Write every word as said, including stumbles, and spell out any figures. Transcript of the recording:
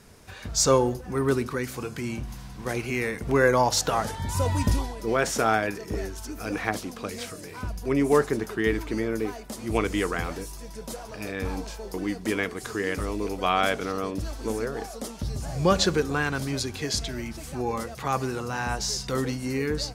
So we're really grateful to be right here where it all started. The West Side is an unhappy place for me. When you work in the creative community, you want to be around it. And we've been able to create our own little vibe in our own little area. Much of Atlanta music history for probably the last thirty years